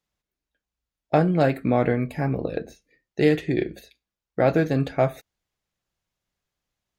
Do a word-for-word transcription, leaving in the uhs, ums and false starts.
Unlike modern camelids, they had hooves, rather than tough